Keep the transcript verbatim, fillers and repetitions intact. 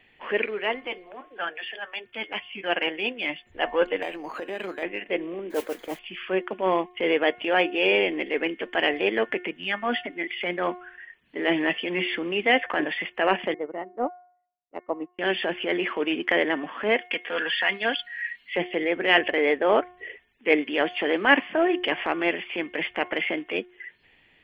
mujer rural del mundo, no solamente las ciudadrealeñas, la voz de las mujeres rurales del mundo, porque así fue como se debatió ayer en el evento paralelo que teníamos en el seno de las Naciones Unidas cuando se estaba celebrando la Comisión Social y Jurídica de la Mujer, que todos los años se celebra alrededor del día ocho de marzo y que AFAMER siempre está presente